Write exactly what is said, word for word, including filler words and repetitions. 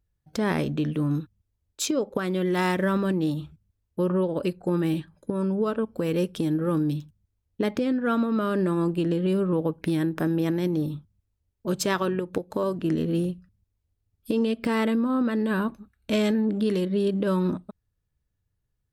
tar idye lum ci okwanyo lar romo-ni oruko i kome kun woto kwede i kin romi. Latin romo ma onongo giliri oruko pyen pa mine-ni ochako lupo kor giliri. Inge kare mo manok en giliri dong